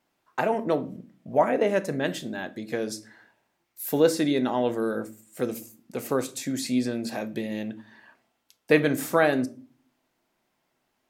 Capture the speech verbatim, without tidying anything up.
I don't know why they had to mention that, because Felicity and Oliver for the the first two seasons have been, they've been friends